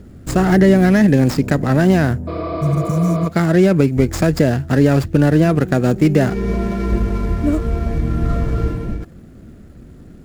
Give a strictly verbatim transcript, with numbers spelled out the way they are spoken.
Tak ada yang aneh dengan sikap anaknya. Apakah Arya baik-baik saja? Arya sebenarnya berkata tidak.